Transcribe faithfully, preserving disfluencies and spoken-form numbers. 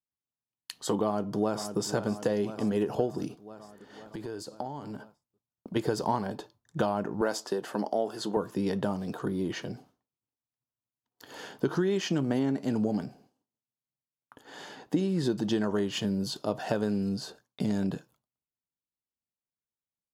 So God blessed the seventh day and made it holy, because on, because on it God rested from all his work that he had done in creation. The creation of man and woman. These are the generations of heavens and